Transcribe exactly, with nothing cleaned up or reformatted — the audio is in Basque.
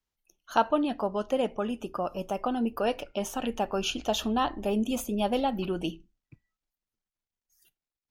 Japoniako botere politiko eta ekonomikoek ezarritako isiltasuna gaindiezina dela dirudi.